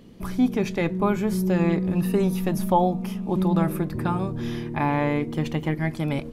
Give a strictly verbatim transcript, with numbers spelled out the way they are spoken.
J'ai compris que j'étais pas juste une fille qui fait du folk autour d'un feu de camp, euh, que j'étais quelqu'un qui aimait